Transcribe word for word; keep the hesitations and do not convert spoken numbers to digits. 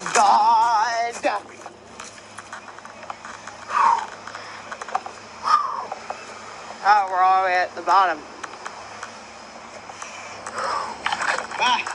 God. Oh, we're all the way at the bottom. Bye.